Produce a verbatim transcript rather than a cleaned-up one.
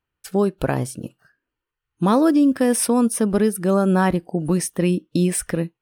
свой праздник. Молоденькое солнце брызгало на реку быстрые искры,